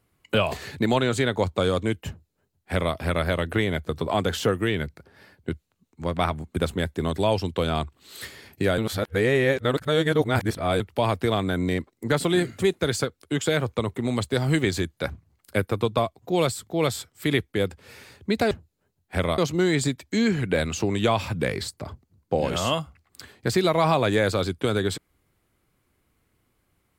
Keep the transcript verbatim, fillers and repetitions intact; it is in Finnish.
Joo. Niin moni on siinä kohtaa jo, että nyt herra, herra, herra Green, että anteeksi Sir Green, että nyt voi vähän pitäisi miettiä noita lausuntojaan. Ja jos ei, ei, ei, ei, paha tilanne, niin tässä oli Twitterissä yksi ehdottanutkin mun mielestä ihan hyvin sitten, että tota, kuules, kuules Filippi, että mitä herra, jos myisit yhden sun jahdeista pois Joo. ja sillä rahalla jeesaisit työntekijössä